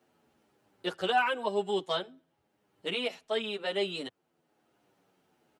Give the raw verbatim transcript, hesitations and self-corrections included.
إقلاعا وهبوطا، ريح طيبة لينة